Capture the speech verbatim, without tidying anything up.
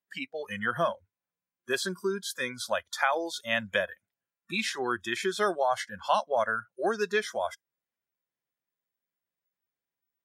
people in your home. This includes things like towels and bedding. Be sure dishes are washed in hot water or the dishwasher.